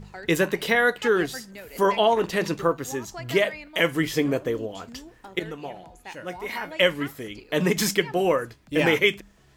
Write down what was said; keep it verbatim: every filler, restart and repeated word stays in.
is that the characters, for all intents and purposes, get everything that they want in the mall. Sure. Like, they have everything, and they just get bored, yeah. and they hate